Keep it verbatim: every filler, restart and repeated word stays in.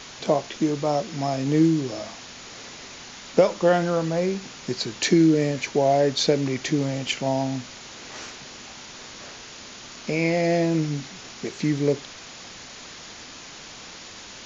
talk to you about my new uh, belt grinder I made. It's a two inch wide, seventy-two inch long. And if you've looked